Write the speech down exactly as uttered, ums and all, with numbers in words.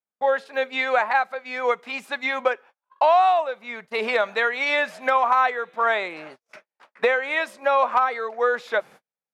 portion of you, a half of you, a piece of you, but all of you to Him. There is no higher praise. There is no higher worship.